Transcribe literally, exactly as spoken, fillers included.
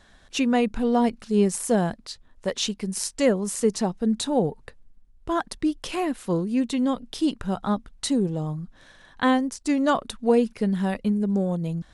She may politely assert that she can still sit up and talk, but be careful you do not keep her up too long, and do not waken her in the morning